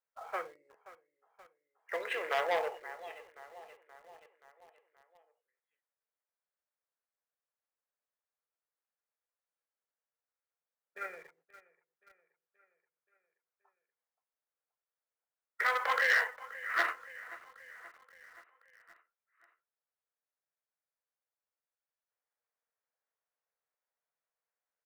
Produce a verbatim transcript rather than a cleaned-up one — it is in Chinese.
很很很永久难忘的回忆。嗯嗯嗯嗯